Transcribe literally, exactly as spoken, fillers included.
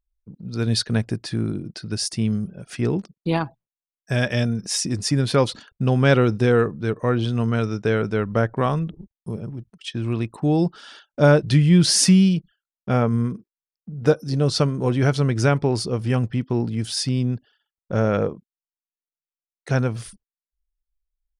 that is connected to to the STEAM field. Yeah. Uh, and, see, and see themselves, no matter their their origin, no matter their their background, which is really cool. Uh, do you see um, that you know some, or do you have some examples of young people you've seen, uh, kind of